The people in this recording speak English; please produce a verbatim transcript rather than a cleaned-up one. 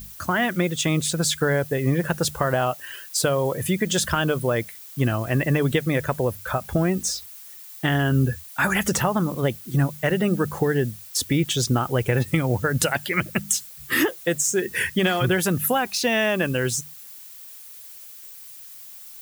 client made a change to the script. They need to cut this part out. So if you could just kind of like, you know, and, and they would give me a couple of cut points, and I would have to tell them, like, you know, editing recorded speech is not like editing a Word document. It's, you know, there's inflection and there's